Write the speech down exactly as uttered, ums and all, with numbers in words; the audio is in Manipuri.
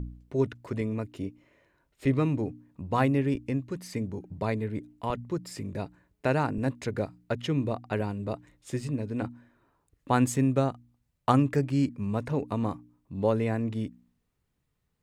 ꯄꯣꯠ ꯈꯨꯗꯤꯡꯃꯛꯀꯤ ꯐꯤꯚꯝꯕꯨ ꯕꯥꯏꯅꯔꯤ ꯏꯟꯄꯨꯠꯁꯤꯡꯕꯨ ꯕꯥꯏꯅꯔꯤ ꯑꯥꯎꯠꯄꯨꯠꯁꯤꯡꯗ ꯇꯔꯥ ꯅꯠꯇ꯭ꯔꯒ ꯑꯆꯨꯝꯕ ꯑꯔꯥꯟꯕ ꯁꯤꯖꯤꯟꯅꯗꯨꯅ ꯄꯥꯟꯁꯤꯟꯕ ꯑꯪꯀꯒꯤ ꯃꯊꯧ ꯑꯃ ꯕꯣꯂꯤꯌꯟꯒꯤ